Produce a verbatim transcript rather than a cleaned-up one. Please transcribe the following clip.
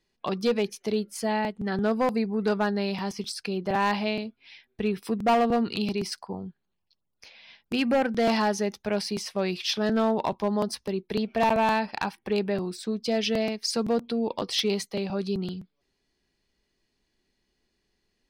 o deväť tridsať na novovybudovanej hasičskej dráhe pri futbalovom ihrisku. Výbor dé há zet prosí svojich členov o pomoc pri prípravách a v priebehu súťaže v sobotu od šiestej hodiny.